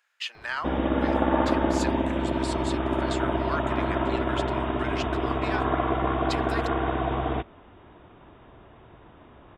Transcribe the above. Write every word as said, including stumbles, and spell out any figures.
Now with Tim Silk, who's an associate professor of marketing at the University of British Columbia. Tim, thanks.